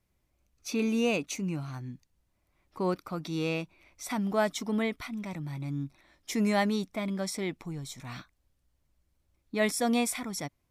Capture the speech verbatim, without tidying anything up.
진리의 중요함, 곧 거기에 삶과 죽음을 판가름하는 중요함이 있다는 것을 보여주라. 열성에 사로잡